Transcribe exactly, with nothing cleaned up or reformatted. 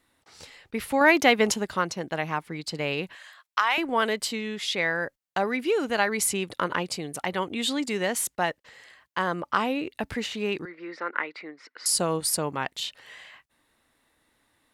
Before I dive into the content that I have for you today, I wanted to share a review that I received on iTunes. I don't usually do this, but um, I appreciate reviews on iTunes so, so much.